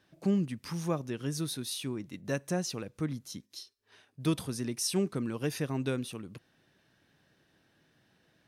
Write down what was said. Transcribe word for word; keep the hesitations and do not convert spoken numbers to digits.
compte du pouvoir des réseaux sociaux et des datas sur la politique. D'autres élections, comme le référendum sur le